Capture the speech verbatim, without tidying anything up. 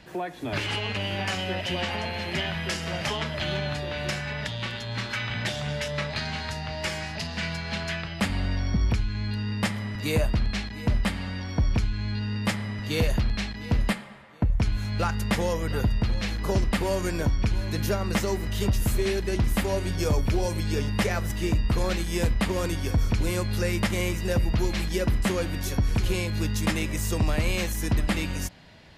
Flex knife. Yeah. Yeah. Lock the corridor. Call the coroner. The drama's over, can't you feel the euphoria? A warrior, you cowards getting cornier and cornier. We don't play games, never will we ever toy with you. Can't with you niggas, so my answer to niggas.